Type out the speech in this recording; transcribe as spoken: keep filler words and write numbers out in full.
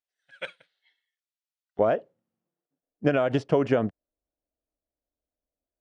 What? No, no, I just told you I'm